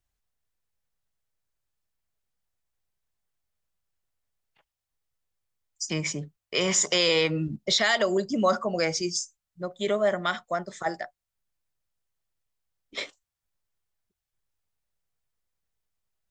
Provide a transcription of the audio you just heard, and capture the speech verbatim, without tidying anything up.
Sí, sí. Es, eh, ya lo último es como que decís, no quiero ver más cuánto falta.